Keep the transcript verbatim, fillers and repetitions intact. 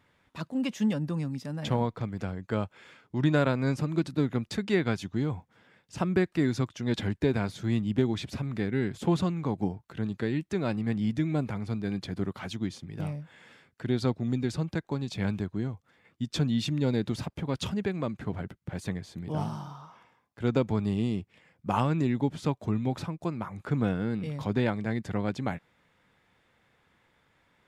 바꾼 게 준연동형이잖아요. 정확합니다. 그러니까 우리나라는 선거제도가 좀 특이해가지고요. 삼백 개 의석 중에 절대 다수인 이백오십삼 개를 소선거구, 그러니까 일 등 아니면 이 등만 당선되는 제도를 가지고 있습니다. 네. 그래서 국민들 선택권이 제한되고요. 이천이십 년에도 사표가 천이백만 표 발, 발생했습니다. 와. 그러다 보니 사십칠 석 골목 상권만큼은 예. 거대 양당이 들어가지 말